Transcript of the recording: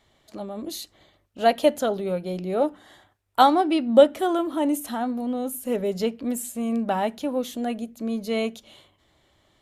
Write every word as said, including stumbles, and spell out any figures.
başlamamış. Raket alıyor geliyor. Ama bir bakalım hani sen bunu sevecek misin? Belki hoşuna gitmeyecek.